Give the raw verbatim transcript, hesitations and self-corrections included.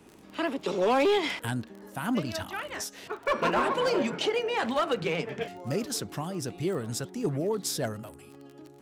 Out of a DeLorean? And Family Ties. Monopoly? Are you kidding me? I'd love a game. Made a surprise appearance at the awards ceremony.